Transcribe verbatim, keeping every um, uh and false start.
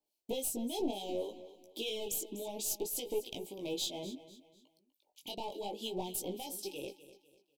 This memo gives more specific information about what he wants investigated.